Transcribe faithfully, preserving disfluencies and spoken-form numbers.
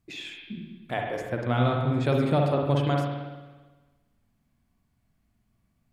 És elkezdhet vállalkozni, és az is adhat most már